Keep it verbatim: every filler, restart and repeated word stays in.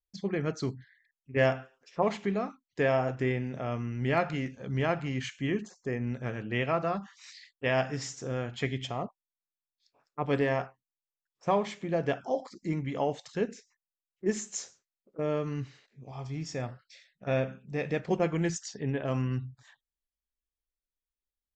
Das Problem, hör zu. Der Schauspieler, der den ähm, Miyagi, Miyagi spielt, den äh, Lehrer da, der ist äh, Jackie Chan. Aber der Schauspieler, der auch irgendwie auftritt, ist, ähm, boah, wie hieß er? Äh, der, der Protagonist in, ähm,